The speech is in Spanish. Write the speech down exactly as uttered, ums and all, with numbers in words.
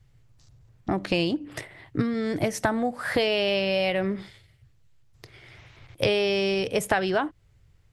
Ok. Mm, esta mujer eh, está viva.